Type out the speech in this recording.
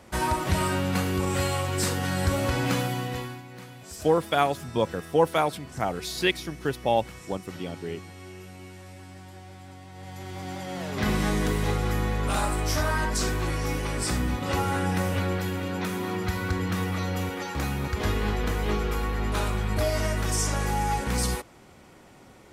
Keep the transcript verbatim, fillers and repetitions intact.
Four fouls from Booker, four fouls from Crowder, six from Chris Paul, one from DeAndre Ayton.